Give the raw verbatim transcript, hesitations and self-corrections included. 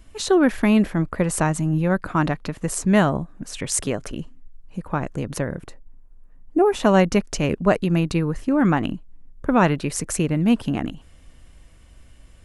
I shall refrain from criticizing your conduct of this mill, Mister Skeelty, he quietly observed. Nor shall I dictate what you may do with your money, provided you succeed in making any.